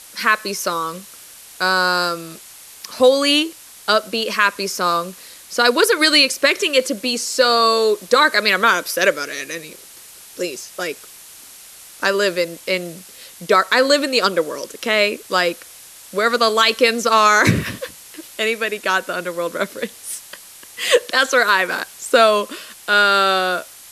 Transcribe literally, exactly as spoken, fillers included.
happy song. Um, Holy, upbeat, happy song. So I wasn't really expecting it to be so dark. I mean, I'm not upset about it in any, please, like, I live in, in dark, I live in the underworld, okay? Like, wherever the Lycans are, anybody got the underworld reference? That's where I'm at. So, uh,